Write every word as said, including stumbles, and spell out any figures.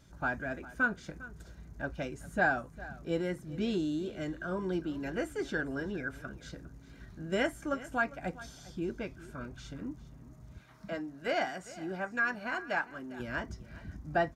quadratic function. Okay, so it is b and only b. Now this is your linear function. This looks like a cubic function. And this, you have not had that one yet, but